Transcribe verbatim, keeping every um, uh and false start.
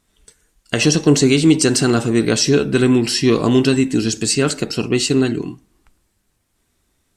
Això s'aconsegueix mitjançant la fabricació de l'emulsió amb uns additius especials que absorbeixen la llum.